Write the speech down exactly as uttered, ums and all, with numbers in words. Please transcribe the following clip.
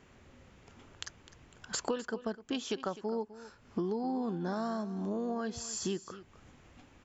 сколько подписчиков у лунамосик